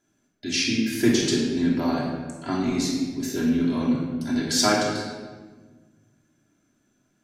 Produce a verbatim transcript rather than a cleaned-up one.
The sheep fidgeted nearby, uneasy with their new owner and excited.